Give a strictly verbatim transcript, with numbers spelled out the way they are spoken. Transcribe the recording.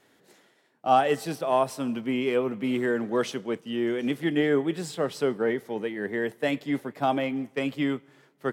Uh, it's just awesome to be able to be here and worship with you. And if you're new, we just are so grateful that you're here. Thank you for coming. Thank you for